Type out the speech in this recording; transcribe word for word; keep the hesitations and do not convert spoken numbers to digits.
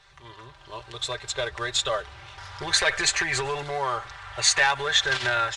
Mm-hmm. Well, it looks like it's got a great start. It looks like this tree is a little more established and uh,